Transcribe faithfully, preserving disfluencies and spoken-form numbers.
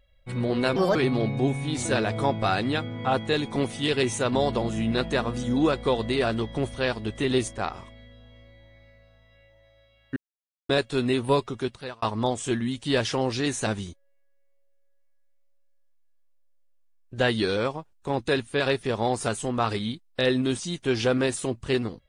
Mon amour et mon beau-fils à la campagne, a-t-elle confié récemment dans une interview accordée à nos confrères de Téléstar. Le mythe n'évoque que très rarement celui qui a changé sa vie. D'ailleurs, quand elle fait référence à son mari, elle ne cite jamais son prénom.